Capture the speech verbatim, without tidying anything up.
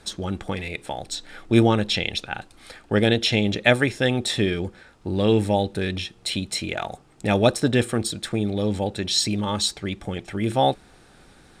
It's one point eight volts. We want to change that. We're going to change everything to low voltage T T L. Now, what's the difference between low voltage C MOS three point three volt